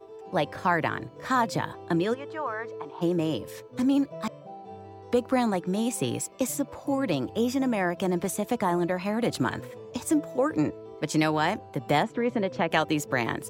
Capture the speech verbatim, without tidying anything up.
Like Cardon, Kaja, Amelia George, and Hey Mave. I mean, a big brand like Macy's is supporting Asian American and Pacific Islander Heritage Month. It's important. But you know what? The best reason to check out these brands